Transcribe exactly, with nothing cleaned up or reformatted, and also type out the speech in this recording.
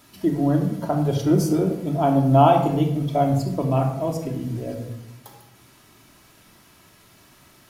Immerhin kann der Schlüssel in einem nahegelegenen kleinen Supermarkt ausgeliehen werden.